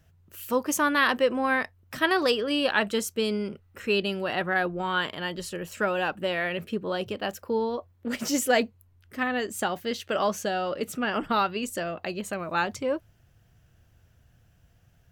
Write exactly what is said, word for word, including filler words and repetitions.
focus on that a bit more. Kind of lately, I've just been creating whatever I want, and I just sort of throw it up there, and if people like it, that's cool, which is, like, kind of selfish, but also it's my own hobby, so I guess I'm allowed to.